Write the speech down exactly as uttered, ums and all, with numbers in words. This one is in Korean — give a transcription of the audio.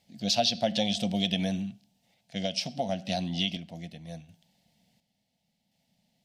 그 사십팔 장에서도 보게 되면 그가 축복할 때 한 얘기를 보게 되면